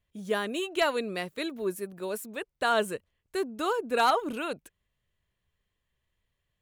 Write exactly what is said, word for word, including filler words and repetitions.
یانہ گیوُن محفل بوزتھ گوس بہٕ تازٕ تہٕ دۄہ درٛاو رُت۔